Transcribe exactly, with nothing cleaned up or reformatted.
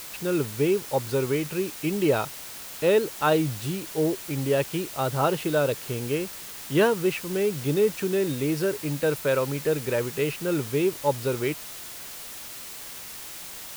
National wave observatory India L I ji O India की आधारशिला रखेंगे। यह विश्व में गिने चुने laser interferometer gravitational wave observatory